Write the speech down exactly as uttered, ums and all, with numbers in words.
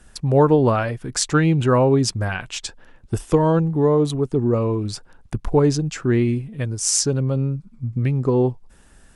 It's mortal life. Extremes are always matched. The thorn grows with the rose. The poison tree and the cinnamon mingle.